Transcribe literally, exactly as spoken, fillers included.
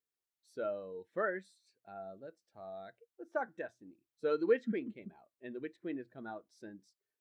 So first, uh, let's talk. Let's talk Destiny. So the Witch Queen came out, and the Witch Queen has come out since